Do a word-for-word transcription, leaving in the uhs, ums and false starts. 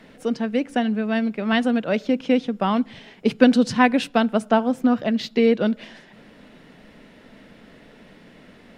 unterwegs sein und wir wollen gemeinsam mit euch hier Kirche bauen. Ich bin total gespannt, was daraus noch entsteht und